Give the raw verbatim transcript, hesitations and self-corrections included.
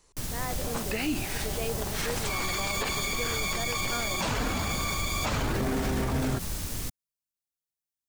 Bad ending. Dave! The day that had risen on them all was the beginning of better times.